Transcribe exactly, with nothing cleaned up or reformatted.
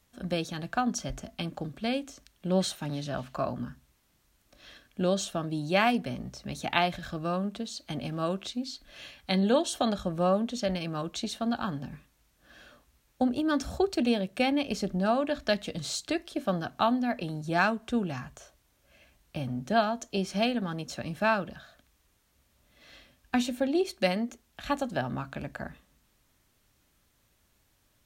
een beetje aan de kant zetten en compleet los van jezelf komen. Los van wie jij bent met je eigen gewoontes en emoties en los van de gewoontes en de emoties van de ander. Om iemand goed te leren kennen is het nodig dat je een stukje van de ander in jou toelaat. En dat is helemaal niet zo eenvoudig. Als je verliefd bent, gaat dat wel makkelijker.